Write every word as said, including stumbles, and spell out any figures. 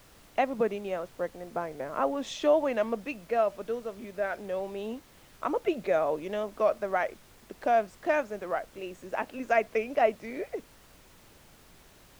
Everybody knew I was pregnant by now. I was showing. I'm a big girl. For those of you that know me, I'm a big girl. You know, I've got the right, the curves, curves in the right places. At least I think I do.